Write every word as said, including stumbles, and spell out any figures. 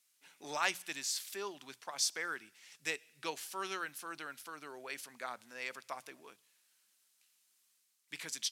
life that is filled with prosperity, that go further and further and further away from God than they ever thought they would. Because it's